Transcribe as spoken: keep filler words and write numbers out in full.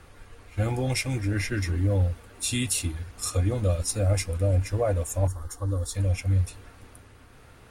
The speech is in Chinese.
人工生殖是指用机体可用的自然手段之外的方法创造新的生命体。